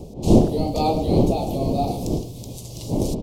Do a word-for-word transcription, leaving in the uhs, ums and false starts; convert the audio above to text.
You're on bottom, you're on top, you're on bottom.